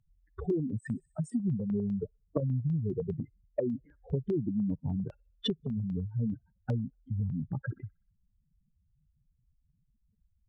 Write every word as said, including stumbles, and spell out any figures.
ꯊꯣꯡ ꯑꯁꯤ ꯑꯁꯤꯒꯨꯝꯕ ꯃꯑꯣꯡꯗ ꯄꯟꯗꯨꯅ ꯂꯩꯔꯕꯗꯤ ꯑꯩ ꯍꯣꯇꯦꯜꯗꯒꯤ ꯃꯄꯥꯟꯗ ꯆꯠꯄ ꯉꯝꯂꯣꯏ ꯍꯥꯏꯅ ꯑꯩ ꯌꯥꯝꯅ ꯄꯥꯈꯠꯂꯤ꯫